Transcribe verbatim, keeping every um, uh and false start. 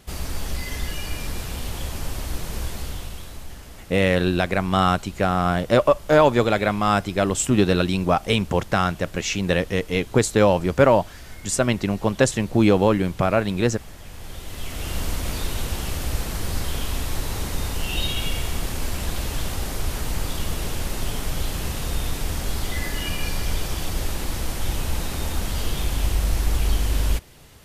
Eh, la grammatica, è, è ovvio che la grammatica, lo studio della lingua è importante a prescindere, e, e questo è ovvio, però giustamente in un contesto in cui io voglio imparare l'inglese